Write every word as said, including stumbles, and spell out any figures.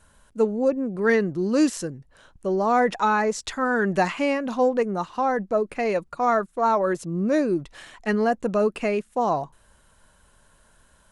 The wooden grin loosened. The large eyes turned. The hand holding the hard bouquet of carved flowers moved and let the bouquet fall.